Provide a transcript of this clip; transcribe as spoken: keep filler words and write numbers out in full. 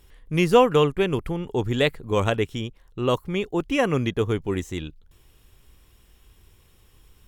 নিজৰ দলটোৱে নতুন অভিলেখ গঢ়া দেখি লক্ষ্মী অতি আনন্দিত হৈ পৰিছিল।